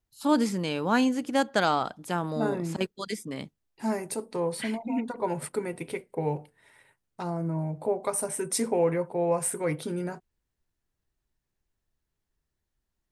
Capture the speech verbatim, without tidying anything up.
そうですね。ワイン好きだったら、じゃあもうはい。最高ですね。はい。ちょっとその辺とかも含めて結構、あの、コーカサス地方旅行はすごい気になって